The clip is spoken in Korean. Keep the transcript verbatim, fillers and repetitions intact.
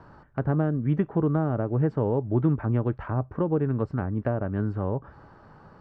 다만 위드 코로나라고 해서 모든 방역을 다 풀어버리는 것은 아니다라면서